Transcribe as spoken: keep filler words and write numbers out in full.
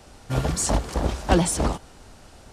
Olesgo.